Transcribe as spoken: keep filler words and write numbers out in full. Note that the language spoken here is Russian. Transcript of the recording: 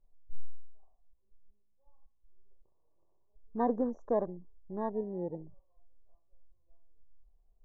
моргенштерн новый мерин